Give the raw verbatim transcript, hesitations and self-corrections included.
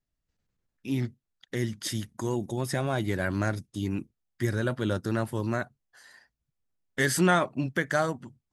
Y el chico, ¿cómo se llama? Gerard Martín, pierde la pelota de una forma. Es una, un pecado